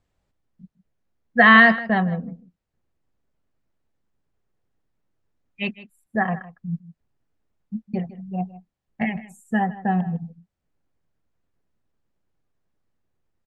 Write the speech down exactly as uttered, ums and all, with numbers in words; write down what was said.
Exactamente, exacto. Exactamente.